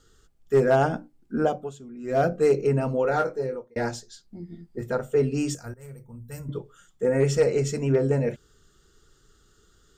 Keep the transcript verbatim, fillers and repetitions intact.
te da la posibilidad de enamorarte de lo que haces, uh-huh. de estar feliz, alegre, contento, tener ese, ese nivel de energía.